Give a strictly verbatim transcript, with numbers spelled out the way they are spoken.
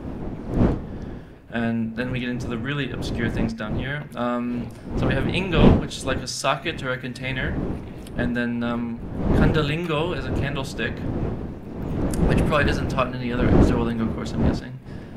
And then we get into the really obscure things down here. Um, so we have Ingo, which is like a socket or a container. And then um, Kandalingo is a candlestick, which probably isn't taught in any other Zorolingo course, I'm guessing.